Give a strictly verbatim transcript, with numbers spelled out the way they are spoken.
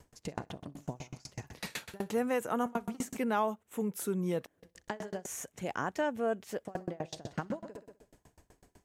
Theater und Forschungstheater. Dann klären wir jetzt auch nochmal, wie es genau funktioniert. Also das Theater wird von der Stadt Hamburg